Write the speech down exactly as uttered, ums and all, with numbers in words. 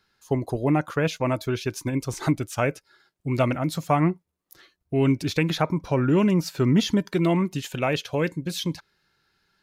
vom Corona-Crash war natürlich jetzt eine interessante Zeit, um damit anzufangen. Und ich denke, ich habe ein paar Learnings für mich mitgenommen, die ich vielleicht heute ein bisschen